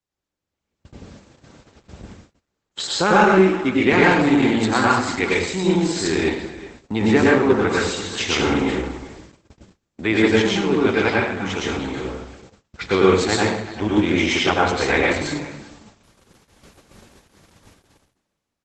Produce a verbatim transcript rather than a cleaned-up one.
В старой и грязной венецианской гостинице нельзя было бросить чернил. Да и зачем было дать нам чернила? Чтобы писать тут или еще там обстоятельства?